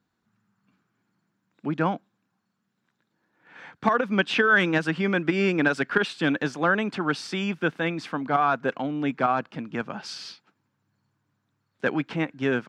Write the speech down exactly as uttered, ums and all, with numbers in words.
We don't. Part of maturing as a human being and as a Christian is learning to receive the things from God that only God can give us, that we can't give